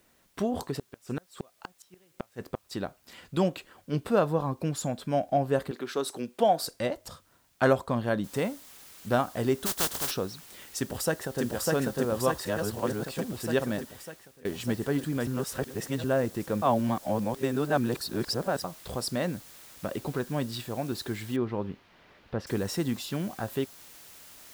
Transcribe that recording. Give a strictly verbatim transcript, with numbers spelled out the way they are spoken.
pour que cette personne-là soit attirée par cette partie-là. Donc, on peut avoir un consentement envers quelque chose qu'on pense être, alors qu'en réalité, ben, elle est toute autre chose. C'est pour ça que certaines personnes ça que peuvent avoir ces réflexions pour se dire, mais euh, je ne m'étais pas du tout imaginé le stress. Là était comme, ah, on en nos dames, que ça passe, hein, trois semaines, ben, est complètement différent de ce que je vis aujourd'hui. Parce que la séduction a fait